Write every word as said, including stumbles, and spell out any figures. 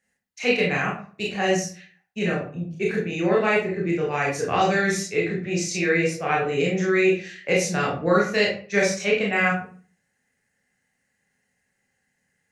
take a nap because, you know, y it could be your life, it could be the lives of others, it could be serious bodily injury. It's not worth it. Just take a nap.